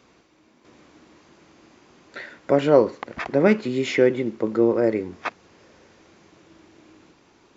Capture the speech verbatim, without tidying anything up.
пожалуйста давайте еще один поговорим